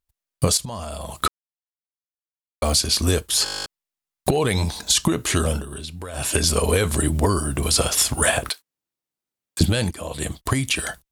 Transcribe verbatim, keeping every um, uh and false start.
A smile across his lips, quoting scripture under his breath as though every word was a threat. His men called him preacher.